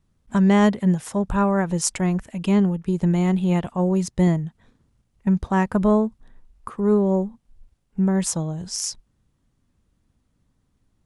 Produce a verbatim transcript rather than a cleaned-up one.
Ahmed, in the full power of his strength, again would be the man he had always been, implacable, cruel, merciless.